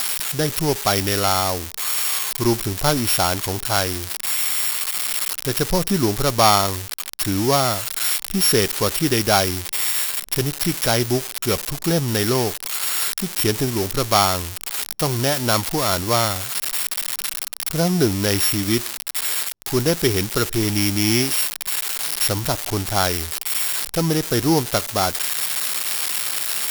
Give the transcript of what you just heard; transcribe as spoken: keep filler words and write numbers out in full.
ได้ทั่วไปในลาวรวมถึงภาคอีสานของไทยแต่เฉพาะที่หลวงพระบางถือว่าพิเศษกว่าที่ใดๆชนิดที่ไกด์บุ๊กเกือบทุกเล่มในโลกที่เขียนถึงหลวงพระบางต้องแนะนำผู้อ่านว่าครั้งหนึ่งในชีวิตคุณได้ไปเห็นประเพณีนี้สำหรับคนไทยถ้าไม่ได้ไปร่วมตักบาตร